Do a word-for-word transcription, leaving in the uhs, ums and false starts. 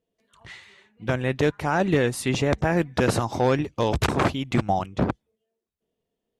Dans les deux cas, le sujet perd de son rôle au profit du monde.